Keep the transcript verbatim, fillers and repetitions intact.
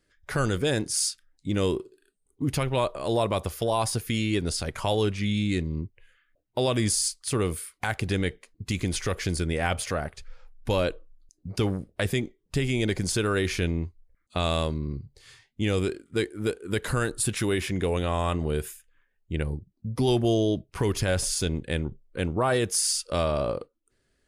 current events, you know, we've talked about a lot about the philosophy and the psychology and a lot of these sort of academic deconstructions in the abstract. But the I think taking into consideration, um, you know, the, the, the, the current situation going on with, you know, global protests and, and, and riots, uh,